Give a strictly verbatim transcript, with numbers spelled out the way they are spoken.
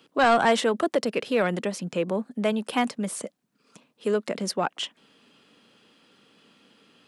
Well, I shall put the ticket here on the dressing table, then you can't miss it. He looked at his watch.